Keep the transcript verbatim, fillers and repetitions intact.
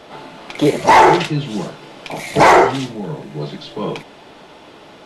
Through his work, a whole new world was exposed.